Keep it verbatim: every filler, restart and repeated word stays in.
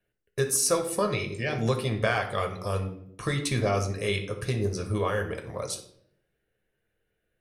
It's so funny yeah. looking back on, on pre two thousand eight opinions of who Iron Man was.